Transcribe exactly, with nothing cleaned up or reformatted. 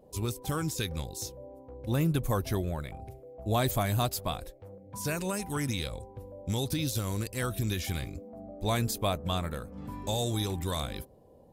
with turn signals, lane departure warning, Wi-Fi hotspot, satellite radio, multi-zone air conditioning, blind spot monitor, all-wheel drive,